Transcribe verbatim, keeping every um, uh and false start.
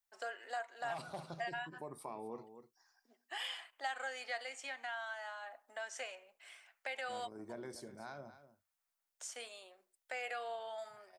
La, la, Ay, la, por favor, la rodilla lesionada, no sé, la pero rodilla lesionada. sí, pero